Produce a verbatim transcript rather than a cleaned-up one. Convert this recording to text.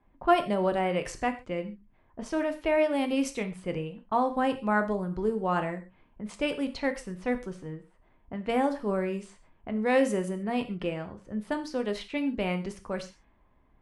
Quite know what I had expected. A sort of fairyland eastern city, all white marble and blue water, and stately Turks in surplices, and veiled houris, and roses and nightingales, and some sort of string band discourse.